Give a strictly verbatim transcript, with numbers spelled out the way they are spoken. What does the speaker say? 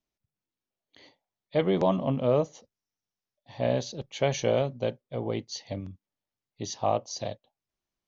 Everyone on earth has a treasure that awaits him, his heart said.